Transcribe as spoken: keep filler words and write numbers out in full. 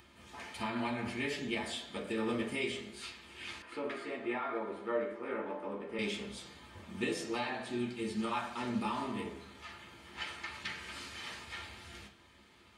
Time, wine, and tradition, yes, but there are limitations. Silva Santiago was very clear about the limitations. This latitude is not unbounded.